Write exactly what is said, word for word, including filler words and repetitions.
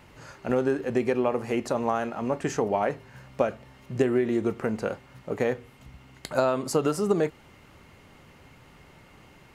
I know that they get a lot of hate online. I'm not too sure why, but they're really a good printer, okay? Um, so this is the Mech